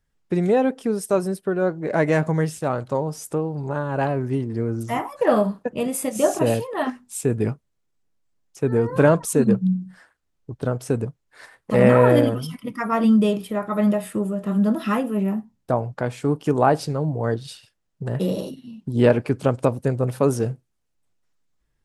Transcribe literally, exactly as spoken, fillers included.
Primeiro que os Estados Unidos perdeu a a guerra comercial, então eu estou maravilhoso. Sério? Ele cedeu pra Sério. China? Cedeu. Cedeu. O Trump cedeu. Hum. O Trump cedeu. Tava na hora dele É... deixar aquele cavalinho dele, tirar o cavalinho da chuva. Tava me dando raiva já. Então, cachorro que late não morde, né? É. E era o que o Trump estava tentando fazer.